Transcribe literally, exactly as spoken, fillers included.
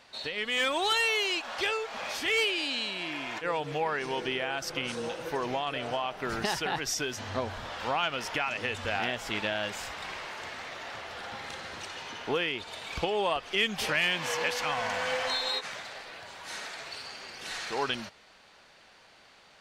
Damian Lee, Gucci! Daryl Morey will be asking for Lonnie Walker's services. Oh, Rima's got to hit that. Yes, he does. Lee, pull up in transition. Jordan.